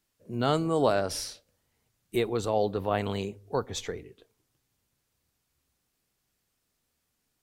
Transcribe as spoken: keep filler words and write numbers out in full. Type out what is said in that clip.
nonetheless, it was all divinely orchestrated.